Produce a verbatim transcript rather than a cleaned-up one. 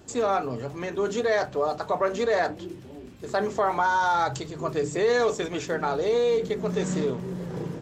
Esse ano, já emendou direto, ela tá cobrando direto. Você sabe me informar o que, que aconteceu? Vocês mexeram na lei? O que aconteceu?